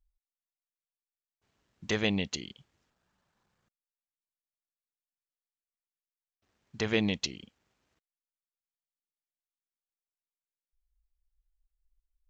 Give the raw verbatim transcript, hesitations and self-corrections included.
divinity, divinity,